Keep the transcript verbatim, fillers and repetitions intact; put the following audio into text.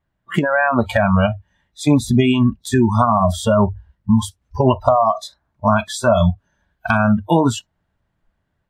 Looking around the camera, it seems to be in two halves, so you must pull apart like so, and all this